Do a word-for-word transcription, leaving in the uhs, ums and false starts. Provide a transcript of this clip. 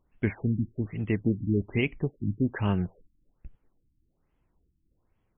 befindet sich in der Bibliothek des Vatikans.